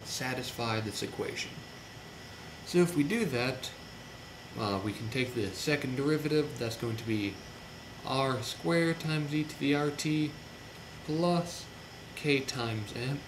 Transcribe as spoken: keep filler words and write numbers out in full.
satisfy this equation. So if we do that, uh, we can take the second derivative. That's going to be r squared times e to the rt plus k times m